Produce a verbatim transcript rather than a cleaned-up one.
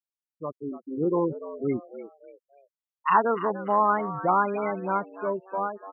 such a little weak. Out of her mind, Diane not so far.